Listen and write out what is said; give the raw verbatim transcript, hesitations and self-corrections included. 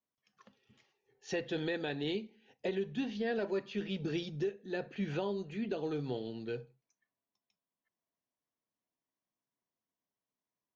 Cette même année, elle devient la voiture hybride la plus vendue dans le monde.